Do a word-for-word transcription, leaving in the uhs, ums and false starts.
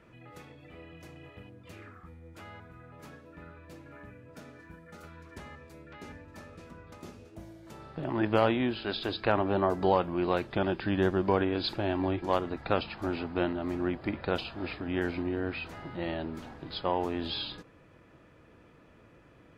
Family values, it's just kind of in our blood. We like kind of treat everybody as family. A lot of the customers have been, I mean, repeat customers for years and years, and it's always